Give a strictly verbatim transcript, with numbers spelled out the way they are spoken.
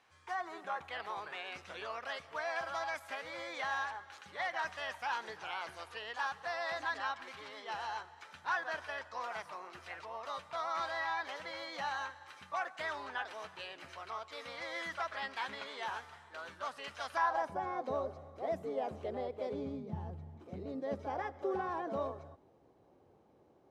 Qué lindo aquel momento, yo recuerdo de ese día. Llegaste a mis brazos y la pena me afligía. Al verte el corazón se alborotó de alegría, porque un largo tiempo no te he visto, prenda mía. Los dositos abrazados, decías que me querías. Qué lindo estar a tu lado.